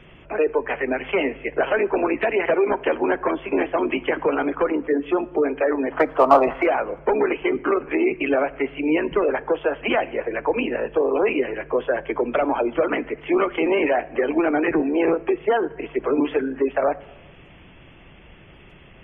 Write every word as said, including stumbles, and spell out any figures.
para épocas de emergencia. Las radios comunitarias sabemos que algunas consignas, aún dichas con la mejor intención, pueden traer un efecto no deseado. Pongo el ejemplo del abastecimiento de las cosas diarias, de la comida, de todos los días, de las cosas que compramos habitualmente. Si uno genera de alguna manera un miedo especial, se produce el desabastecimiento